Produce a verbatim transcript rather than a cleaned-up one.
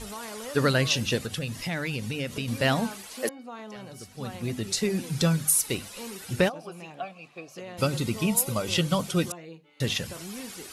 The relationship between Parry and Mia Ben Bell has down to the point where the two don't speak. Bell was the only person who voted against the motion not to accept the petition.